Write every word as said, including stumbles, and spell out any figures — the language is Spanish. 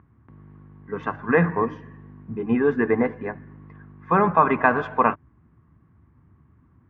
Los azulejos, venidos de Venecia, fueron fabricados por